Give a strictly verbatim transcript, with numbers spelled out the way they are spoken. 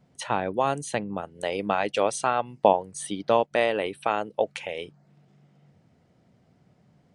柴灣盛文里買左三磅士多啤梨返屋企